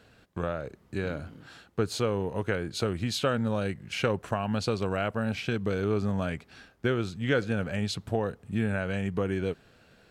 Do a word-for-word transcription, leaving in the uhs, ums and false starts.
Right. Yeah. Mm-hmm. But so, okay. So he's starting to like show promise as a rapper and shit, but it wasn't like there was, you guys didn't have any support. You didn't have anybody that.